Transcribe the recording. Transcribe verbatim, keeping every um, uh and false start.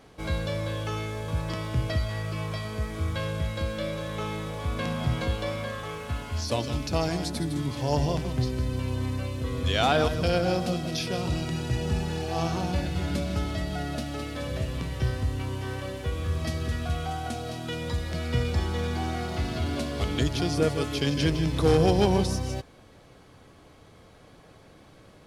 Sometimes two hearts, the eye of heaven shine. On nature's ever-changing course,